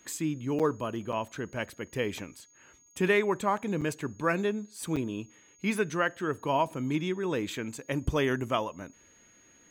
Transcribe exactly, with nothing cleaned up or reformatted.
exceed your buddy golf trip expectations. Today we're talking to Mister Brendan Sweeney. He's the Director of Golf and Media Relations and Player Development.